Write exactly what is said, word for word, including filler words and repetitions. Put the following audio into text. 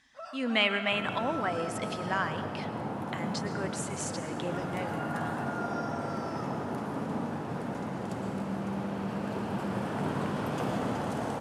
You may remain always if you like. And the good sister gave a gnome.